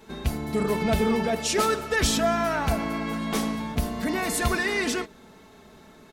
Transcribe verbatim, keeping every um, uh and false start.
Друг на друга чуть дыша, к ней все ближе.